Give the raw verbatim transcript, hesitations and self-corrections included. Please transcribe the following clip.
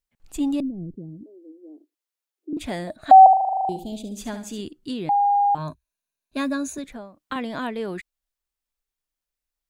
今天的主要内容有：清晨汉发生枪击，一人死亡。亚当斯称二零二六